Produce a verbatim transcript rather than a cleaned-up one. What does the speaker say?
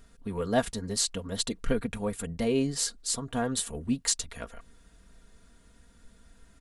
We were left in this domestic purgatory for days, sometimes for weeks together.